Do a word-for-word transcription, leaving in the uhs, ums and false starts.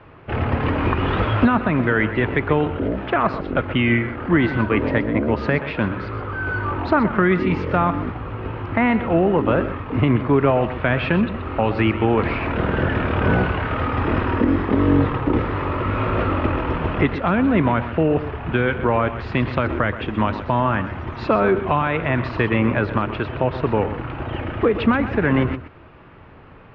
Nothing very difficult, just a few reasonably technical sections. Some cruisy stuff, and all of it in good old-fashioned Aussie bush. It's only my fourth dirt ride since I fractured my spine, so I am sitting as much as possible, which makes it an interesting